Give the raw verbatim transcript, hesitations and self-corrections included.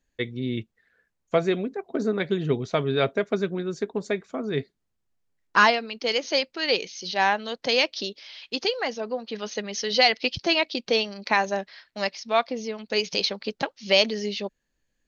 Consegue fazer muita coisa naquele jogo, sabe? Até fazer comida você consegue fazer. Ah, eu me interessei por esse, já anotei aqui. E tem mais algum que você me sugere? Porque que tem aqui, tem em casa um Xbox e um PlayStation que tão velhos e jogados.